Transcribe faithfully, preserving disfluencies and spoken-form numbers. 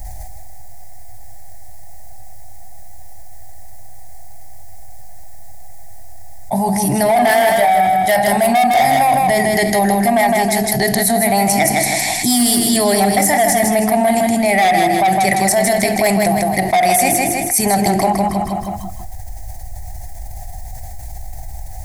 Ok, no, nada, ya, ya tomé nota de, de, de todo lo que me has dicho, de tus sugerencias, y, y voy a empezar a hacerme como el itinerario. Cualquier cosa yo te cuento, ¿te parece? Si no te incomoda.